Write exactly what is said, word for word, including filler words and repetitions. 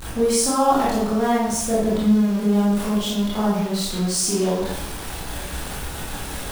We saw at a glance that the doom of the unfortunate artist was sealed.